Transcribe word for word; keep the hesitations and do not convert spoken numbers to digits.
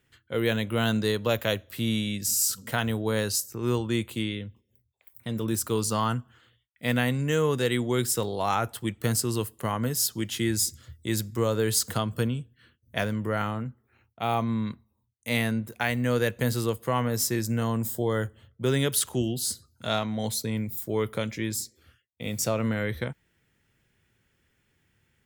Ariana Grande, Black Eyed Peas, Kanye West, Lil Dicky, and the list goes on. And I know that he works a lot with Pencils of Promise, which is his brother's company, Adam Brown. Um, and I know that Pencils of Promise is known for building up schools, uh, mostly in four countries in South America.